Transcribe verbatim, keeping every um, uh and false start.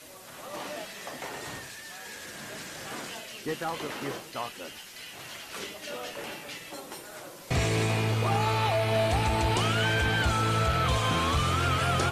Get out of here, Stalker.